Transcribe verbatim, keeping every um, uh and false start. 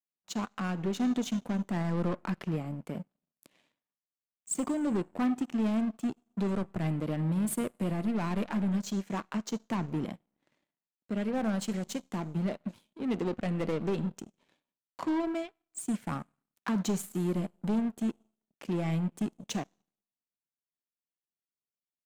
ha duecentocinquanta euro a cliente. Secondo voi quanti clienti dovrò prendere al mese per arrivare ad una cifra accettabile? Per arrivare a una cifra accettabile io ne devo prendere venti. Come si fa a gestire venti clienti? Cioè,